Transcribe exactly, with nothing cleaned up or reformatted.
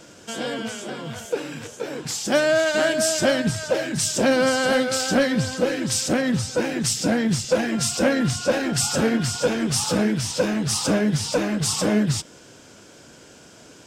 Sing, sing, sing, sing, sing, sing, sing, sing, sing, sing, sing, sing, sing, sing, sing, sing, sing, sing, sing, sing.